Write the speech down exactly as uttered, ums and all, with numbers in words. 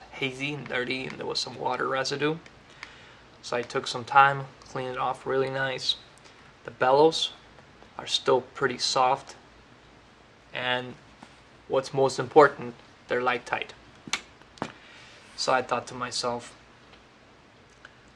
hazy and dirty, and there was some water residue. So I took some time, cleaned it off really nice. The bellows are still pretty soft, and what's most important, they're light tight. So I thought to myself,